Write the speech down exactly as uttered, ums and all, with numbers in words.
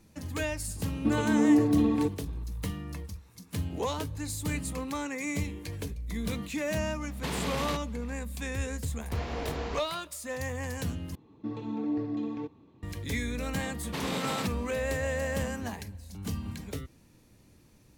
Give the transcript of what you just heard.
What the sweets for money? You don't care if it's wrong and if it's right. Roxanne, you don't have to put on the red lights.